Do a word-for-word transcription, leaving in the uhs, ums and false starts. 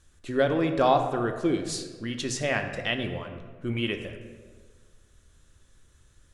Too readily doth the recluse reach his hand to anyone who meeteth him.